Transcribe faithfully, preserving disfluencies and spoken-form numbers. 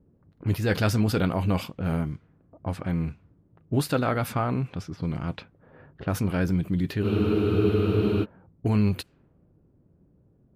Mit dieser Klasse muss er dann auch noch äh, auf ein Osterlager fahren. Das ist so eine Art Klassenreise mit Militär. Und